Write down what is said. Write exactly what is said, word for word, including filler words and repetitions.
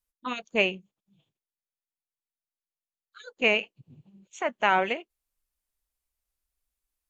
Ok, ok, aceptable.